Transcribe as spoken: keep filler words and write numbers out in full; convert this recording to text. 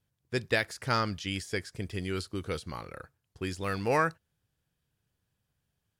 the Dexcom G six continuous glucose monitor. Please learn more